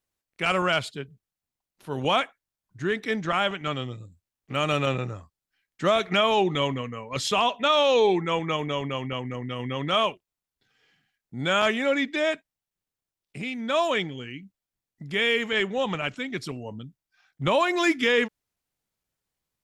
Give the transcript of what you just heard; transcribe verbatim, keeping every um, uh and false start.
got arrested for what? Drinking, driving? No, no, no, no. No, no, no, no, no. Drug? No, no, no, no. Assault? No, no, no, no, no, no, no, no, no, no. No, you know what he did? He knowingly gave a woman, I think it's a woman, knowingly gave